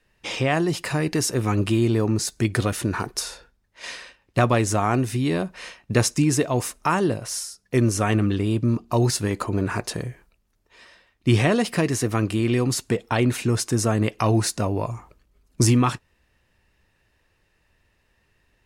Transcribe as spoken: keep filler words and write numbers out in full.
Herrlichkeit des Evangeliums begriffen hat. Dabei sahen wir, dass diese auf alles in seinem Leben Auswirkungen hatte. Die Herrlichkeit des Evangeliums beeinflusste seine Ausdauer. Sie machte